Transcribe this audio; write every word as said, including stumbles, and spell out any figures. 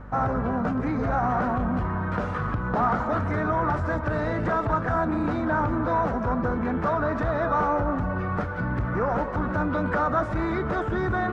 Algún día, bajo el cielo las estrellas va caminando donde el viento le lleva, y ocultando en cada sitio su identidad.